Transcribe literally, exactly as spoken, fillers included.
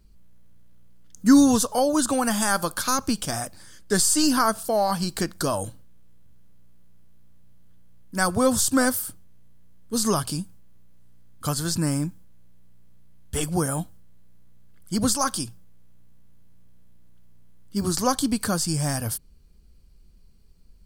You was always going to have a copycat to see how far he could go. Now, Will Smith was lucky because of his name, Big Will. He was lucky. He was lucky because he had a